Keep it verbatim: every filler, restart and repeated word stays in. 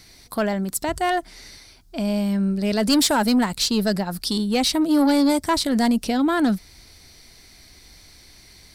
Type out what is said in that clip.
כולל מצפתל. לילדים שאוהבים להקשיב אגב, כי יש שם איורי רקע של דני קרמן,